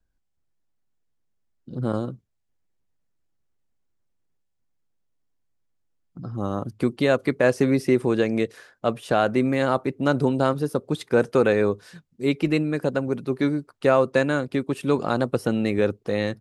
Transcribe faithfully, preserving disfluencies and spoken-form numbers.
हाँ हाँ, क्योंकि आपके पैसे भी सेफ हो जाएंगे। अब शादी में आप इतना धूमधाम से सब कुछ कर तो रहे हो, एक ही दिन में खत्म कर दो, क्योंकि क्या होता है ना कि कुछ लोग आना पसंद नहीं करते हैं।